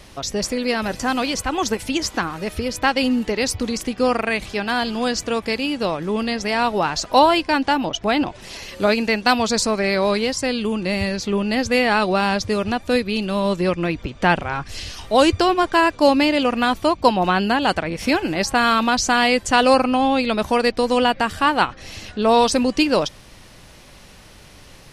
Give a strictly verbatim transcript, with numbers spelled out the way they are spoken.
De Silvia Merchan, hoy estamos de fiesta, de fiesta de interés turístico regional, nuestro querido lunes de aguas. Hoy cantamos, bueno, lo intentamos eso de hoy es el lunes, lunes de aguas, de hornazo y vino, de horno y pitarra. Hoy toca comer el hornazo como manda la tradición, esta masa hecha al horno y lo mejor de todo, la tajada, los embutidos.